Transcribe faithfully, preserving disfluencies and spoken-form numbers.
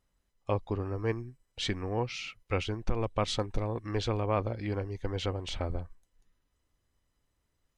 El coronament, sinuós, presenta la part central més elevada i una mica més avançada.